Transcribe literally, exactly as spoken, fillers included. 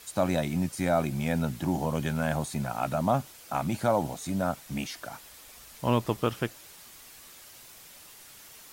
stali aj iniciály mien druhorodeného syna Adama a Michalovho syna Miška. Ono to perfektne